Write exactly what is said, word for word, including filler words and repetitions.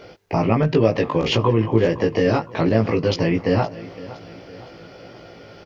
Parlamentu bateko osoko bilkura etetea, kalean protesta egitea...